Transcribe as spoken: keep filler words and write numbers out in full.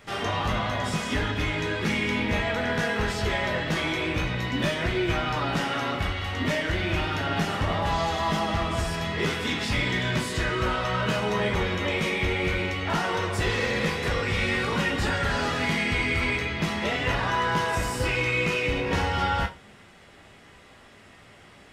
Your beauty never ever scared me. Mariana, Mariana Cross. If you choose to run away with me, I will tickle you internally, and I see